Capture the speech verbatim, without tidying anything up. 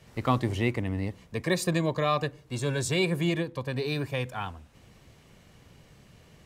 Ik kan het u verzekeren, meneer. De Christendemocraten die zullen zegevieren tot in de eeuwigheid. Amen.